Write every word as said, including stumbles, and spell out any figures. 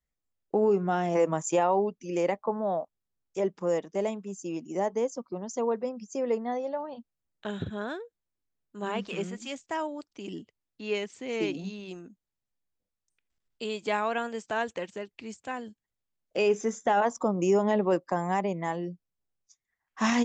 Uy, mae, demasiado útil. Era como el poder de la invisibilidad de eso, que uno se vuelve invisible y nadie lo ve. Ajá, Mike, ese Ujú. sí está útil. Y ese, Sí, y, y ya ahora dónde estaba el tercer cristal. ese estaba escondido en el volcán Arenal. Ay,